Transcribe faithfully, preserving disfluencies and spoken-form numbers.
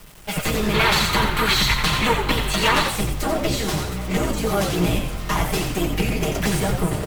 Style ménage dans la bouche, l'eau pétillante c'est tous les jours. L'eau du robinet avec des bulles et prises en eau.